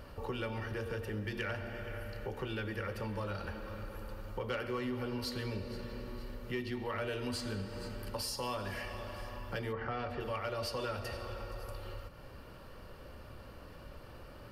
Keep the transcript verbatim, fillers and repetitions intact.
كل محدثة بدعة وكل بدعة ضلالة. وبعد، أيها المسلمون، يجب على المسلم الصالح أن يحافظ على صلاته